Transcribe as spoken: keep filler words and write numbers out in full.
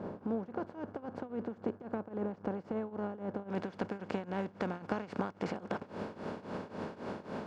Muusikot soittavat sovitusti ja kapellimestari seurailee toimitusta pyrkien näyttämään karismaattiselta.